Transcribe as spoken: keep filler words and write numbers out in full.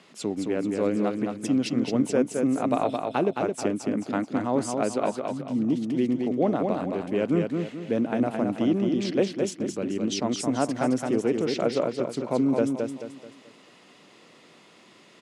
gezogen werden sollen nach medizinischen Grundsätzen, aber auch alle Patienten im Krankenhaus, also auch die, die nicht wegen Corona behandelt werden. Wenn einer von denen die schlechtesten Überlebenschancen hat, kann es theoretisch also dazu kommen, dass